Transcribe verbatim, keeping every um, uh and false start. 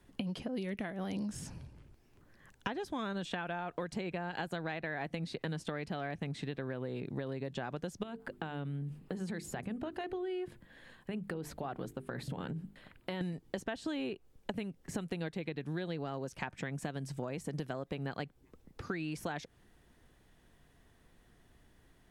and kill your darlings. I just want to shout out Ortega as a writer. I think she, and a storyteller. I think she did a really, really good job with this book. Um, this is her second book, I believe. I think Ghost Squad was the first one. And especially, I think something Ortega did really well was capturing Seven's voice and developing that like pre slash